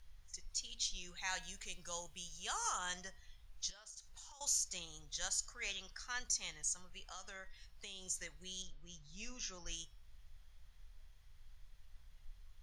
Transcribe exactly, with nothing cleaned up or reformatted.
to teach you how you can go beyond just posting, just creating content, and some of the other things that we we usually